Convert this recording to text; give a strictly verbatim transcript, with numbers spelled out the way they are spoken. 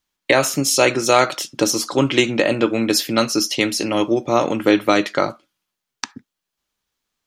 Erstens sei gesagt, dass es grundlegende Änderungen des Finanzsystems in Europa und weltweit gab.